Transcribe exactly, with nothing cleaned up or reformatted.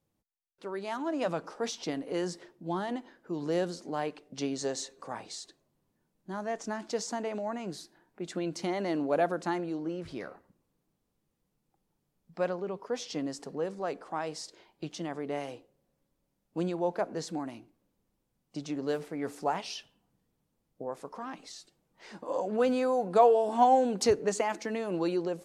The reality of a Christian is one who lives like Jesus Christ. Now, that's not just Sunday mornings between ten and whatever time you leave here. But a little Christian is to live like Christ each and every day. When you woke up this morning, did you live for your flesh or for Christ? When you go home to this afternoon, will you live